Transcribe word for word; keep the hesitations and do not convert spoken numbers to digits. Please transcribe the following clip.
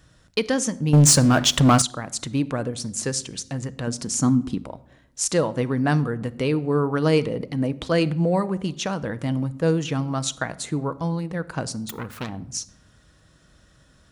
It doesn't mean so much to muskrats to be brothers and sisters as it does to some people. Still, they remembered that they were related, and they played more with each other than with those young muskrats who were only their cousins or friends.